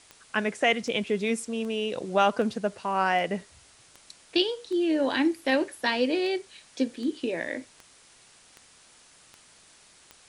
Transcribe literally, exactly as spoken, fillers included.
I'm excited to introduce Mimi. Welcome to the pod. Thank you. I'm so excited to be here.